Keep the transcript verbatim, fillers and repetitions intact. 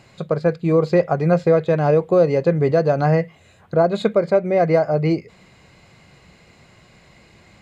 परिषद की ओर से अधीनस्थ सेवा चयन आयोग को अध्याचन भेजा जाना है। राजस्व परिषद में अधि